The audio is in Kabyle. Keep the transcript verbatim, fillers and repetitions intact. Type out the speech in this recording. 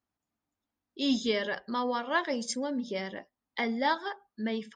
Iger ma weṛṛaɣ yettwamger, allaɣ ma yefqeɛ.